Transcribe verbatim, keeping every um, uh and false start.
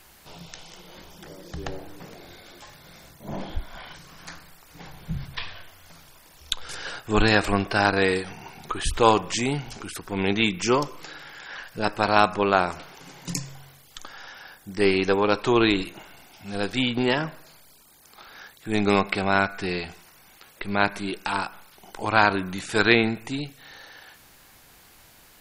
Vorrei affrontare quest'oggi, questo pomeriggio, la parabola dei lavoratori nella vigna che vengono chiamate, chiamati a orari differenti,